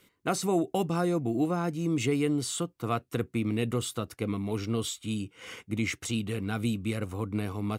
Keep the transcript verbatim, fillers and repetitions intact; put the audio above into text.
Na svou obhajobu uvádím, že jen sotva trpím nedostatkem možností, když přijde na výběr vhodného materiálu.